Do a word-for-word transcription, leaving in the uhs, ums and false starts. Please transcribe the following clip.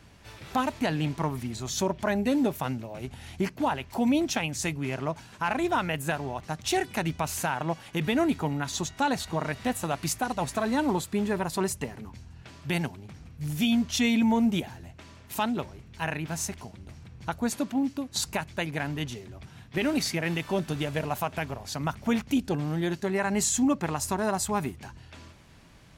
Parte all'improvviso, sorprendendo Fanloi, il quale comincia a inseguirlo, arriva a mezza ruota, cerca di passarlo e Benoni, con una sostale scorrettezza da pistardo australiano, lo spinge verso l'esterno. Benoni vince il mondiale. Fanloi arriva secondo. A questo punto scatta il grande gelo. Benoni si rende conto di averla fatta grossa, ma quel titolo non glielo toglierà nessuno per la storia della sua vita.